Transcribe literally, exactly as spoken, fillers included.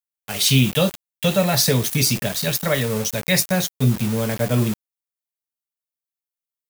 Així i tot, totes les seus físiques i els treballadors d'aquestes continuen a Catalunya.